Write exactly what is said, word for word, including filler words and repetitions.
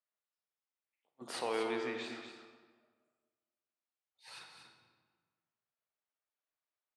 onde só eu existo.